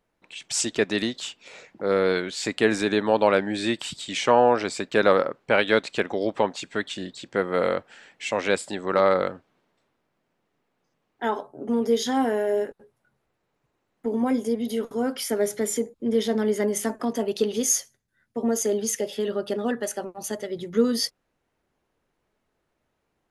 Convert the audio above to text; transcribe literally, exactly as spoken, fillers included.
psychédélique, euh, c'est quels éléments dans la musique qui changent et c'est quelle euh, période, quel groupe un petit peu qui, qui peuvent euh, changer à ce niveau-là. euh. Alors, bon, déjà, euh, pour moi, le début du rock, ça va se passer déjà dans les années cinquante avec Elvis. Pour moi, c'est Elvis qui a créé le rock and roll parce qu'avant ça, tu avais du blues,